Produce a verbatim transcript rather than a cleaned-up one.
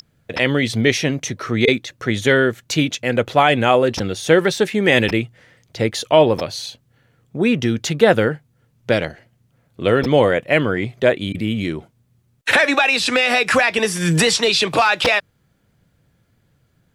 Emory's mission to create, preserve, teach, and apply knowledge in the service of humanity takes all of us. We do together better. Learn more at emory dot e d u. Hey everybody, it's your man Head Crack, and this is the Dish Nation Podcast.